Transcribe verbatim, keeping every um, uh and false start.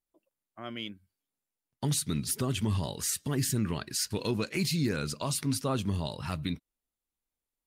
I mean... Osman's Taj Mahal Spice and Rice. For over eighty years, Osman's Taj Mahal have been